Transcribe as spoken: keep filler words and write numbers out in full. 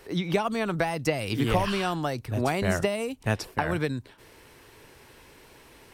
you got me on a bad day. If you yeah, called me on like Wednesday, fair. That's fair. I would have been